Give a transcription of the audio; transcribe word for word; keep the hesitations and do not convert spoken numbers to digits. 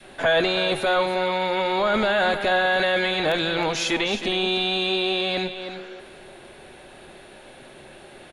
حنيفا وما كان من المشركين